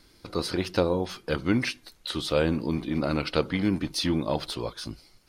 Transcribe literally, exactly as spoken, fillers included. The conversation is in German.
Er hat das Recht darauf, erwünscht zu sein und in einer stabilen Beziehung aufzuwachsen.